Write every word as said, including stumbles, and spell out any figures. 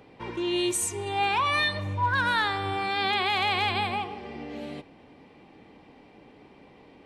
的鲜花。